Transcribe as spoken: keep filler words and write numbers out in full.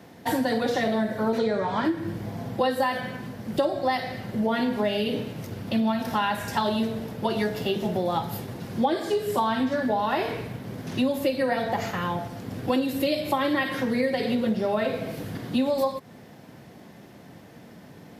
Lessons I wish I learned earlier on was that don't let one grade in one class tell you what you're capable of. Once you find your why, you will figure out the how. When you fit, find that career that you enjoy, you will look